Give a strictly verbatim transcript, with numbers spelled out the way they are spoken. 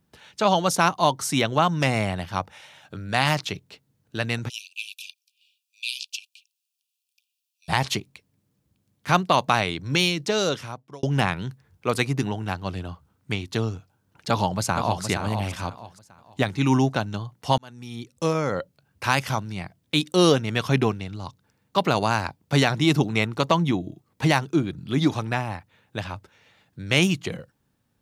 เจ้าของภาษาออกเสียงว่าแม่นะครับ magic และเน้นพยางค์ magic magic คำต่อไป major ครับโรงหนังเราจะคิดถึงโรงหนังก่อนเลยเนาะ major เจ้าของภาษาออกเสียงว่ายังไงครับอย่างที่รู้ๆกันเนาะพอมันมี er ท้ายคำเนี่ยไอ้ er เนี่ยไม่ค่อยโดนเน้นหรอกก็แปลว่าพยางค์ที่จะถูกเน้นก็ต้องอยู่พยางค์อื่นหรืออยู่ข้างหน้านะครับ major